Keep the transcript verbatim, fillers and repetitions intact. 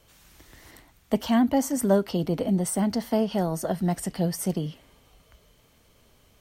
The campus is located in the Santa Fe Hills of Mexico City.